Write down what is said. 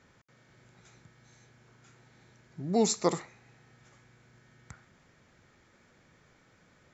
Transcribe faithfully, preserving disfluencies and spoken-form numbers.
бустер